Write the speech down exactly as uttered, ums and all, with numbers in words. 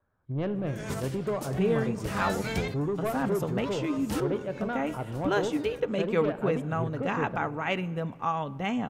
Very powerful assignment, so make sure you do it, okay? Plus, you need to make your requests known to God by writing them all down.